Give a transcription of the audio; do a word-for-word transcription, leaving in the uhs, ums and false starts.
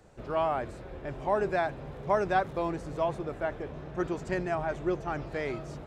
drives, and part of that part of that bonus is also the fact that Pro Tools ten now has real-time fades.